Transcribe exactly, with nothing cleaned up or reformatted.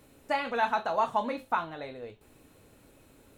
แจ้งไปแล้วครับแต่ว่าเขาไม่ฟังอะไรเลย